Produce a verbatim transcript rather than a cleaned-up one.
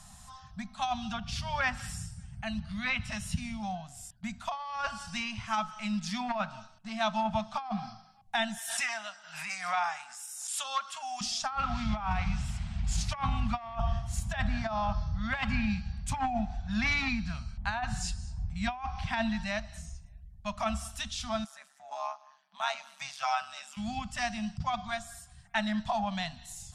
become the truest and greatest heroes because they have endured, they have overcome, and still they rise. So too shall we rise, stronger, steadier, ready to lead. As your candidate for constituency four, my vision is rooted in progress and empowerment.